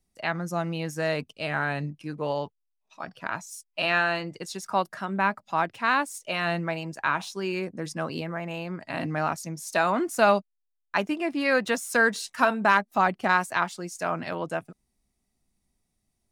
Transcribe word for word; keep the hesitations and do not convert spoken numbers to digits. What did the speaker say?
Amazon Music and Google Podcasts. And it's just called Comeback Podcast. And my name's Ashley. There's no E in my name, and my last name's Stone. So I think if you just search Comeback Podcast, Ashley Stone, it will definitely